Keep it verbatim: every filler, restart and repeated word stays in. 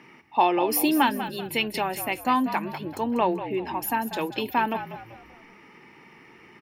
何老師問現正在石崗錦田公路勸學生早啲返屋。